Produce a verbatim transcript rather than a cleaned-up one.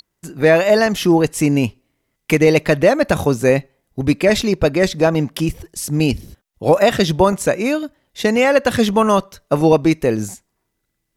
ויראה להם שהוא רציני. כדי לקדם את החוזה, הוא ביקש להיפגש גם עם כית סמית, רואה חשבון צעיר שניהל את החשבונות עבור הביטלס.